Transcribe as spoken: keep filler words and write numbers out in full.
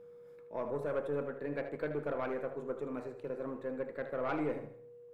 और बहुत सारे बच्चों से अपने ट्रेन का टिकट भी करवा लिया था। कुछ बच्चों ने मैसेज किया था सर हम ट्रेन का टिकट करवा लिए हैं